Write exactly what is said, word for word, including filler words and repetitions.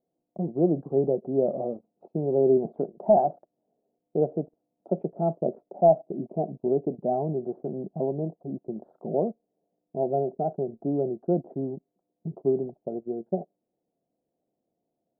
a really great idea of simulating a certain task, but if it's such a complex task that you can't break it down into certain elements that you can score, well, then it's not going to do any good to include it as part of your exam.